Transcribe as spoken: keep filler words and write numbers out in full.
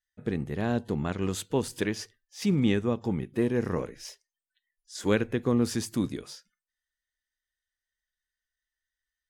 aprenderá a tomar los postres sin miedo a cometer errores. Suerte con los estudios.